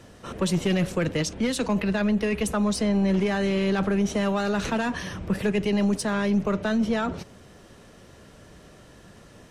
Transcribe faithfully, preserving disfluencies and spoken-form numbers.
posiciones fuertes. Y eso, concretamente hoy que estamos en el Día de la Provincia de Guadalajara, pues creo que tiene mucha importancia.